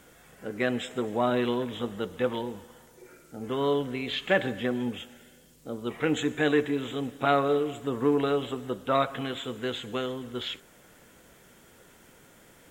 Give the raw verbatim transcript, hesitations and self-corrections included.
against the wiles of the devil and all the stratagems of the principalities and powers, the rulers of the darkness of this world, the